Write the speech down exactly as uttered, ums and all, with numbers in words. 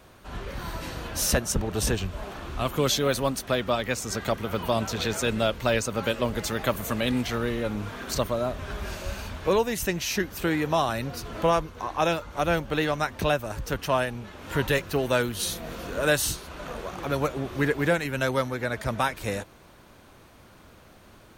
sensible decision. Of course, you always want to play, but I guess there's a couple of advantages in that players have a bit longer to recover from injury and stuff like that. Well, all these things shoot through your mind, but I'm, I don't. I don't believe I'm that clever to try and predict all those. There's, I mean, we, we, we don't even know when we're going to come back here.